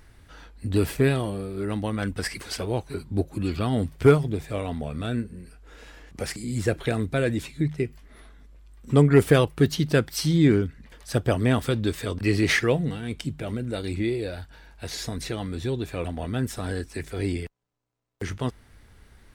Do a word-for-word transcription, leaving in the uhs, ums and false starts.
de faire euh, l'Ombremans, parce qu'il faut savoir que beaucoup de gens ont peur de faire l'Ombremans parce qu'ils n'appréhendent pas la difficulté. Donc le faire petit à petit, euh, ça permet en fait de faire des échelons hein, qui permettent d'arriver à, à se sentir en mesure de faire l'Ombremans sans être effrayé. Je pense